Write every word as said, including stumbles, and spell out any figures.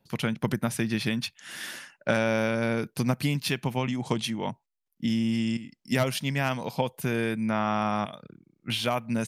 rozpocząć po piętnastej dziesięć, to napięcie powoli uchodziło. I ja już nie miałem ochoty na żadne